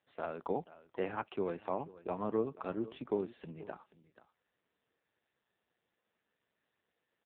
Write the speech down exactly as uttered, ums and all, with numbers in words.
살고 대학교에서 영어를 가르치고 있습니다.